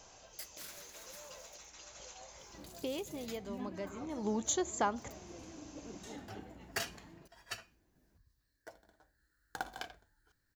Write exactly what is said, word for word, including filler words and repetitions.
Песня «Еду в магазине лучше» санкт